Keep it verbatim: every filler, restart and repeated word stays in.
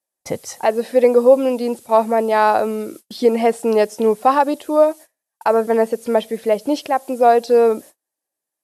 Also für den gehobenen Dienst braucht man ja ähm, hier in Hessen jetzt nur Fachabitur. Aber wenn das jetzt zum Beispiel vielleicht nicht klappen sollte,